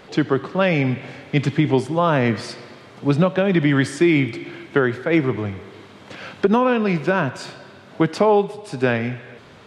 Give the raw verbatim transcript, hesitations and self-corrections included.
to proclaim into people's lives was not going to be received very favorably. But not only that, we're told today